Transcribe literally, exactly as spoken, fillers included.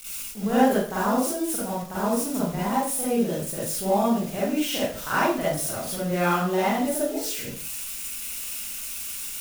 Where the thousands upon thousands of bad sailors that swarm in every ship hide themselves when they are on land is a mystery.